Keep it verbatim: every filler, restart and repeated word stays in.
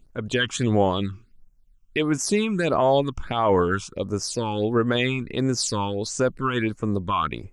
Objection one. It would seem that all the powers of the soul remain in the soul separated from the body.